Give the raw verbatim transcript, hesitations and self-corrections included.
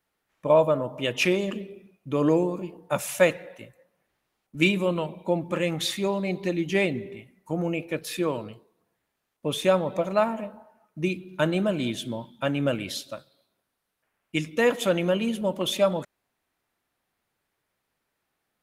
provano piaceri, dolori, affetti, vivono comprensioni intelligenti, comunicazioni. Possiamo parlare di animalismo animalista. Il terzo animalismo possiamo